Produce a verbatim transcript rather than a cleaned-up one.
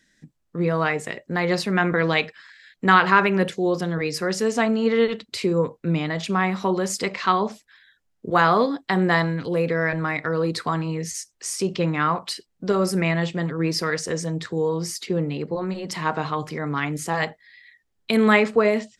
realize it. And I just remember like not having the tools and resources I needed to manage my holistic health well. And then later in my early twenties, seeking out those management resources and tools to enable me to have a healthier mindset in life with.